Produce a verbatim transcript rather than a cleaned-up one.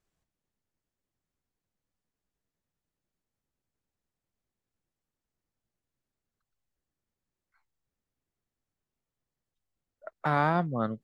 Ah, mano.